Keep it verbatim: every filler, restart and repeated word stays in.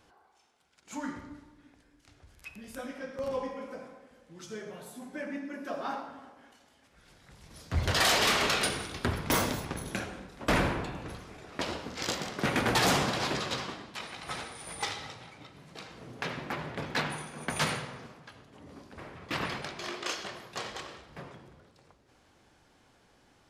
Čuj! Nisam nikad probao biti mrtav. Možda je baš super biti mrtav, a?